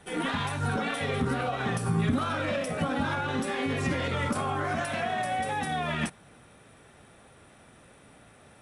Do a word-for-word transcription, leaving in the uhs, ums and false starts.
That's the way you do it. You money for nothing and you take it for it.